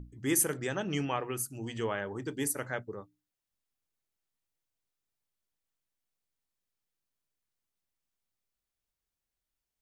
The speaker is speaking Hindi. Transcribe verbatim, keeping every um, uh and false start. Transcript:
बेस रख दिया ना, न्यू मार्वल्स मूवी जो आया वही तो बेस रखा है पूरा।